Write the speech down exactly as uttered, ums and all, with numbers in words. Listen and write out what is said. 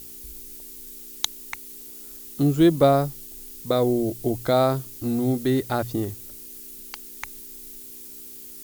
Nzwe ba ba o, o ka nu be afin.